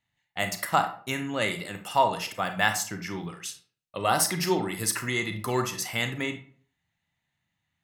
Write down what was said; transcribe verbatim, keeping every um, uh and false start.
and cut, inlaid, and polished by master jewelers. Alaska Jewelry has created gorgeous handmade